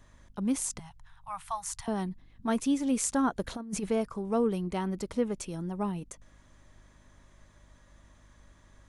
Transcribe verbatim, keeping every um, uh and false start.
A misstep or a false turn might easily start the clumsy vehicle rolling down the declivity on the right.